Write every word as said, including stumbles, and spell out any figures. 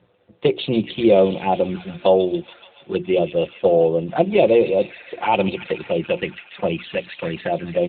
Dixon, Keown, Adams, and Bold with the other four. And, and yeah, they, uh, Adams in particular played, I think, twenty-six, twenty-seven games.